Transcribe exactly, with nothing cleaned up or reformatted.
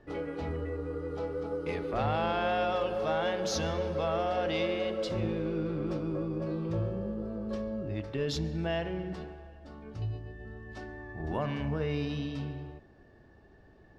If I'll find somebody too, it doesn't matter one way